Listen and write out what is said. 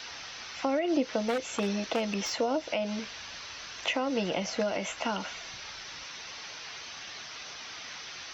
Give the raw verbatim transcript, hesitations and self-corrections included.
Foreign diplomacy can be suave and charming as well as tough.